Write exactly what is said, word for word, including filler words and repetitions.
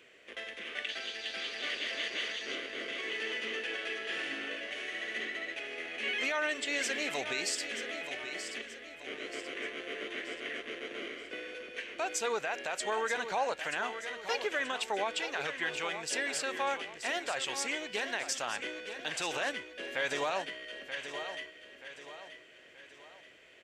The R N G is an evil beast. But so with that, that's where we're going to call it for now. Thank you very much for watching. I hope you're enjoying the series so far, and I shall see you again next time. Until then, fare thee well. Fare thee well.